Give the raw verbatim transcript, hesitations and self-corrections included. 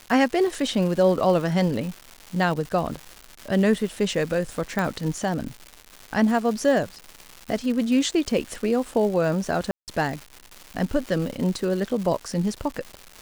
I have been a-fishing with old Oliver Henley, now with God, a noted fisher both for trout and salmon, and have observed that he would usually take three or four worms out of his bag and put them into a little box in his pocket.